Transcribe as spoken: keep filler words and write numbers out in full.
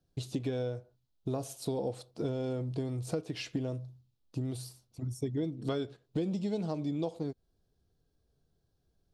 richtige Last so auf äh, den Celtics-Spielern. Die müssen, die müssen ja gewinnen, weil wenn die gewinnen, haben die noch eine